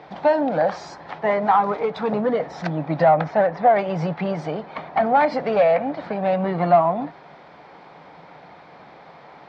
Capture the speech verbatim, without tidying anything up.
boneless, then I would, twenty minutes and you'd be done, so it's very easy peasy. And right at the end, if we may move along,